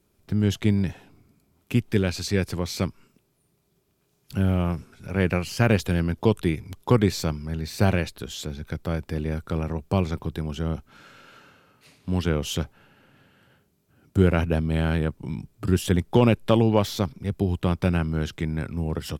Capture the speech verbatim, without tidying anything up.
Myöskin Kittilässä sijaitsevassa ää, Reidar Särestöniemen koti, kodissa, eli Särestössä, sekä taiteilija Kalle Palsan kotimuseossa pyörähdämme ja, ja Brysselin konetta luvassa, ja puhutaan tänään myöskin nuorisot